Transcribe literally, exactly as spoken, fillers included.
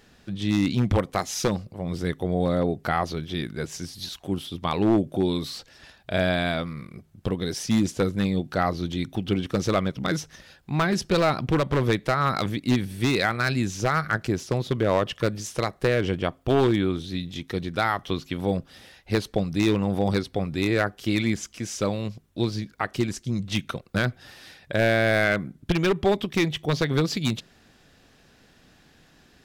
de importação, vamos dizer, como é o caso de, desses discursos malucos, é, progressistas, nem o caso de cultura de cancelamento, mas mais pela, por aproveitar e ver, analisar a questão sob a ótica de estratégia, de apoios e de candidatos que vão responder ou não vão responder àqueles que são os, aqueles que indicam, né? É, primeiro ponto que a gente consegue ver é o seguinte: